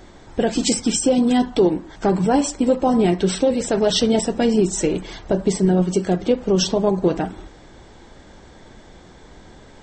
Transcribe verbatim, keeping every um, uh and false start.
Практически все они о том, как власть не выполняет условия соглашения с оппозицией, подписанного в декабре прошлого года.